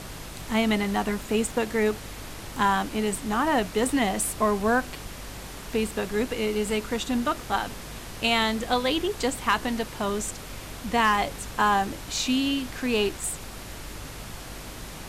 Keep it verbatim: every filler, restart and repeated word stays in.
I am in another Facebook group. Um, it is not a business or work Facebook group. It is a Christian book club. And a lady just happened to post that um, she creates